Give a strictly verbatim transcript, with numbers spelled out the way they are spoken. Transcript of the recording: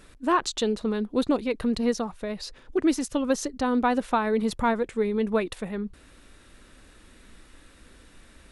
That gentleman was not yet come to his office. Would Missus Tulliver sit down by the fire in his private room and wait for him?